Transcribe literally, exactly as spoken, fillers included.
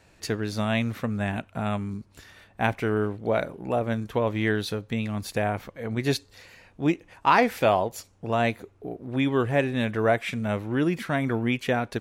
to resign from that um, after what eleven, twelve years of being on staff, and we just we I felt like we were headed in a direction of really trying to reach out to